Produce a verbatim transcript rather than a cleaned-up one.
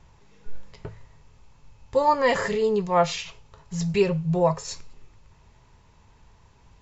полная хрень ваш sberbox